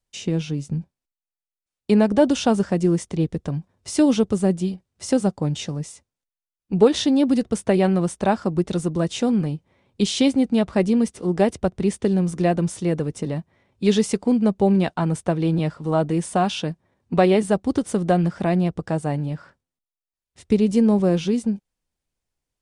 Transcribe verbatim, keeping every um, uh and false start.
жизнь. Иногда душа заходилась трепетом, все уже позади, все закончилось. Больше не будет постоянного страха быть разоблаченной, исчезнет необходимость лгать под пристальным взглядом следователя, ежесекундно помня о наставлениях Влада и Саши, боясь запутаться в данных ранее показаниях. Впереди новая жизнь.